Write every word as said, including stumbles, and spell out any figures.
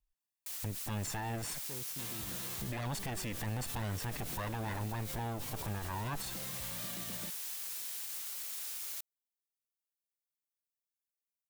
Entonces, digamos que sí tengo esperanza que pueda lograr un buen producto con los robots.